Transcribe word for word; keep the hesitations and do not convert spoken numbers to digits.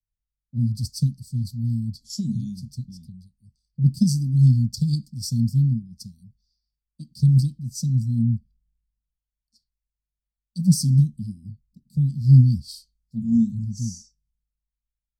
or you just take the first word sure, yeah, the text yeah. comes up with. Because of the way you type the same thing all the time, it comes up with something obviously not you, but quite you-ish. Right. When you do it.